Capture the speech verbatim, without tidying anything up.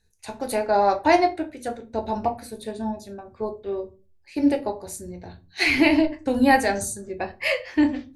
자꾸 제가 파인애플 피자부터 반박해서 죄송하지만 그것도 힘들 것 같습니다. 동의하지 않습니다.